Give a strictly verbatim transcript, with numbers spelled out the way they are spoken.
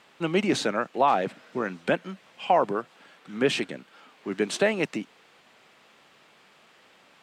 the Media Center live. We're in Benton Harbor, Michigan. We've been staying at the